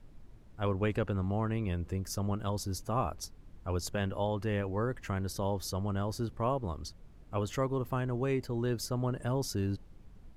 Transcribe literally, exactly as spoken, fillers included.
I would wake up in the morning and think someone else's thoughts. I would spend all day at work trying to solve someone else's problems. I would struggle to find a way to live someone else's